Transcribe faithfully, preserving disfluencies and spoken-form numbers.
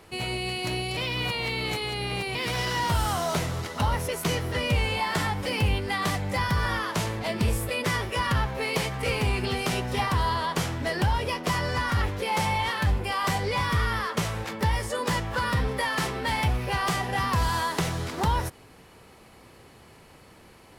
Όσοι στη βία δυνατά, εμείς την αγάπη τη γλυκιά, με λόγια καλά και αγκαλιά, παίζουμε πάντα με χαρά.